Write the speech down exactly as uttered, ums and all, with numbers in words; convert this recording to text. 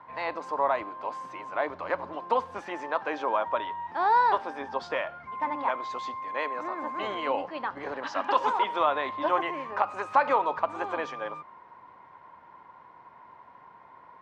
えーとソロライブドッスイズライブとやっぱもうドッスイズになった以上はやっぱりドッスイズとしてライブしてほしいっていうね皆さんの民意を受け取りました。ドッスイズはね非常に滑舌作業の滑舌練習になります。